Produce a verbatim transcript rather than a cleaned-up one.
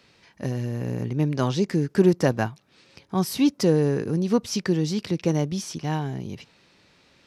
euh, les mêmes dangers que, que le tabac. Ensuite, euh, au niveau psychologique, le cannabis, il a, il a